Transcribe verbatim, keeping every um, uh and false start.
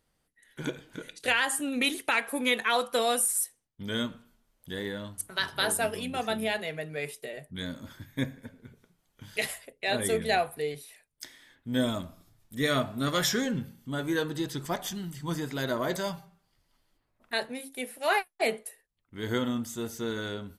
Straßen, Milchpackungen, Autos, Ja, ja, ja, wa- das war was auch auch so ein immer man bisschen. hernehmen möchte. Ja. Ah, Ganz ja. unglaublich. Ja, ja, na war schön, mal wieder mit dir zu quatschen. Ich muss jetzt leider weiter. Hat mich gefreut. Wir hören uns das äh,